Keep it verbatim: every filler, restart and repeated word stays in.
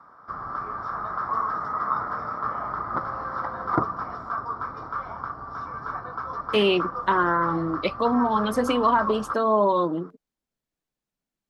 Eh, am, es como, no sé si vos has visto